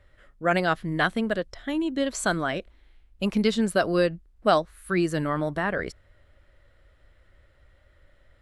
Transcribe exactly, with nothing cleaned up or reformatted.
running off nothing but a tiny bit of sunlight in conditions that would, well, freeze a normal battery.